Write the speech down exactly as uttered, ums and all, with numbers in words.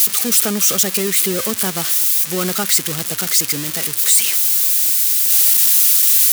Kustannusosakeyhtiö Otava vuonna kaksituhattakaksikymmentäyksi.